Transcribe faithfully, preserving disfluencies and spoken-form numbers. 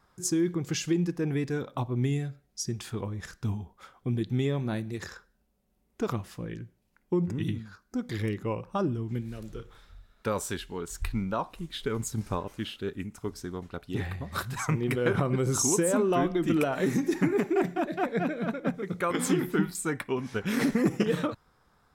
Züge und verschwindet dann wieder, aber wir sind für euch da. Und mit mir meine ich der Raphael und mm. ich, der Gregor. Hallo miteinander. Das ist wohl das knackigste und sympathischste Intro, das wir, glaube ich, je gemacht haben. Wir haben wir sehr lange überlegt. Ganze fünf Sekunden. Ja.